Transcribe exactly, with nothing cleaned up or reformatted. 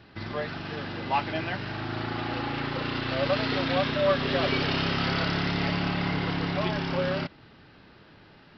Right here. Lock it in there. Uh, let me do one more shot. The tire clear.